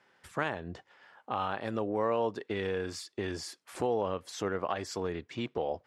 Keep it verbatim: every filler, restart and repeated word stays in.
friend, uh, and the world is is full of sort of isolated people.